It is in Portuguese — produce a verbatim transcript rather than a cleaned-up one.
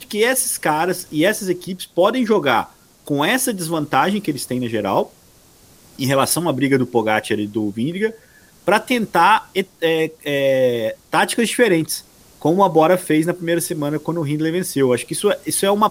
que esses caras e essas equipes podem jogar com essa desvantagem que eles têm na geral, em relação à briga do Pogacar e do Vingegaard, para tentar é, é, táticas diferentes, como a Bora fez na primeira semana quando o Hindley venceu. Acho que isso é, isso é uma